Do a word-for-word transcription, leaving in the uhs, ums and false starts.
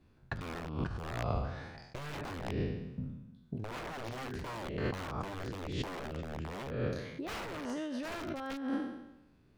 Yeah, this was really fun.